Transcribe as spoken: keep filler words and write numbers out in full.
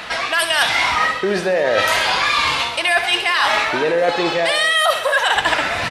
Nanga. Who's there? Interrupting cow. The interrupting cow.